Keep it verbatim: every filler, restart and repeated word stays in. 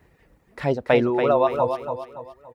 ใครจะไปรู้เราว่าเขา